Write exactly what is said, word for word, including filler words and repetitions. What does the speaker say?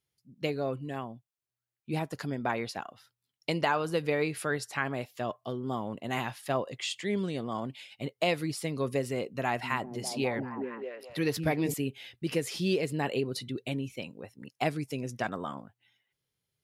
they go, no, you have to come in by yourself. And that was the very first time I felt alone. And I have felt extremely alone in every single visit that I've had this year through this pregnancy, because he is not able to do anything with me. Everything is done alone.